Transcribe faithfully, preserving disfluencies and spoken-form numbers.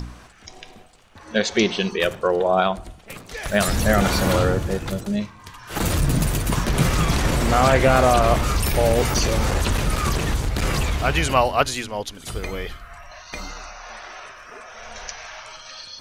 Their speed shouldn't be up for a while. They're on, they're on a similar rotation with me. Now I got a ult, so I just use my I just use my ultimate to clear away.